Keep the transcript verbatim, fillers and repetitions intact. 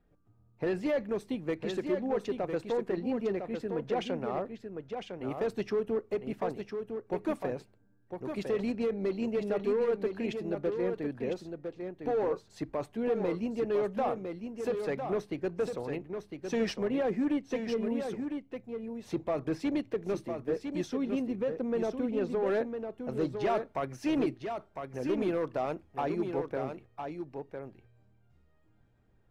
Herezia e gnostikëve kishte filluar që ta festonte lindjen e Krishtit më gjashënar në një festë të quajtur Epifani. Por ky fest nuk kishte lidhje me lindjen natyrore të Krishtit në Betlehem të Judes, por sipas tyre me lindjen në Jordan, sepse gnostikët besonin se hyrshmëria hyri tek njeriu. Sipas besimit të gnostikëve, Jesu lindi vetëm me natyrë njerëzore dhe gjatë pagëzimit në lumin Jordan ai u bë Perëndi.